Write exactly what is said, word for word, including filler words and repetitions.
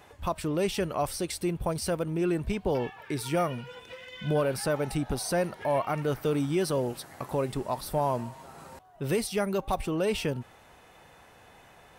population of sixteen point seven million people is young. More than seventy percent are under thirty years old, according to Oxfam. This younger population